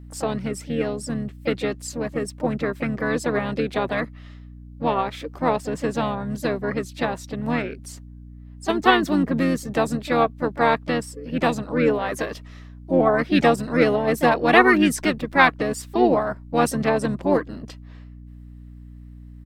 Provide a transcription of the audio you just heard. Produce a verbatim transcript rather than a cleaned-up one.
on his heels and fidgets with his pointer fingers around each other. Wash crosses his arms over his chest and waits. Sometimes when Caboose doesn't show up for practice, he doesn't realize it. Or he doesn't realize that whatever he skipped to practice for wasn't as important.